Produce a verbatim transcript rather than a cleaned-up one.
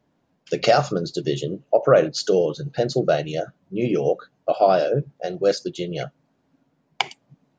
The Kaufmann's division operated stores in Pennsylvania, New York, Ohio, and West Virginia.